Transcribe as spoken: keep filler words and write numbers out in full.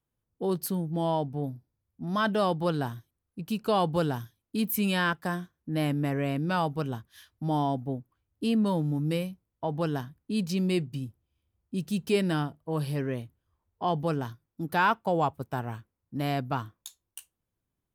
otu ma ọ bụ mmadụ ọbụla ikike ọbụla itinye aka na-emereme ọbụla ma ọ bụ ime omume ọbụla iji mebi ikike na ohere ọbụla nke a kọwapụtara n'ebe a.